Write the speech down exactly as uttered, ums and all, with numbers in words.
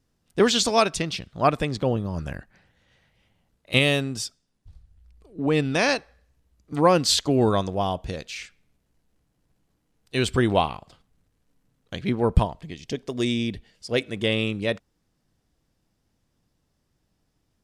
There was just a lot of tension, a lot of things going on there. And when that run scored on the wild pitch, it was pretty wild. Like, people were pumped because you took the lead. It's late in the game. You had